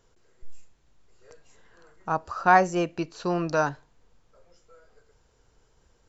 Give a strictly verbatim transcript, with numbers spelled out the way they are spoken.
абхазия пицунда